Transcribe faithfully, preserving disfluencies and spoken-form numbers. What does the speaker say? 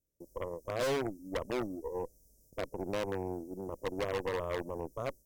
traseu i avui eh, patrimoni immaterial de la humanitat,